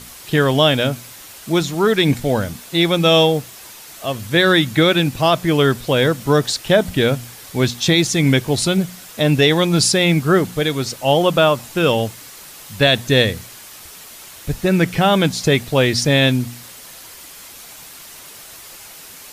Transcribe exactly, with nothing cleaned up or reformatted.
Carolina was rooting for him, even though a very good and popular player, Brooks Koepka, was chasing Mickelson, and they were in the same group, but it was all about Phil that day. But then the comments take place, and